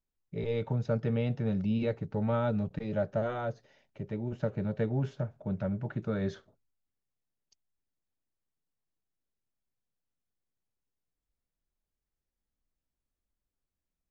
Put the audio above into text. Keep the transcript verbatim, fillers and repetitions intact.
eh, constantemente en el día, qué tomas, no te hidratas, qué te gusta, qué no te gusta. Cuéntame un poquito de eso.